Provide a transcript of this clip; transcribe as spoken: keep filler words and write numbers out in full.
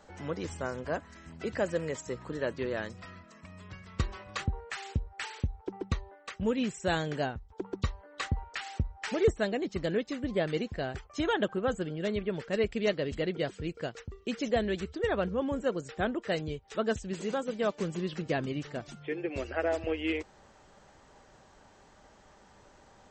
muri Isanga. Ikaze mwese kuri radio yanyu. Muri Isanga. Muri Isanga ni ikiganiro cy'Ijwi rya Amerika kibanda ku bibazo binyuranye byo mu karere k'ibiyaga bigari bya Afurika. Ikiganiro gitumira abantu bo mu nzego zitandukanye bagasubiza ibibazo by'abakunzi b'Ijwi rya Amerika. Ndi mu ntara mu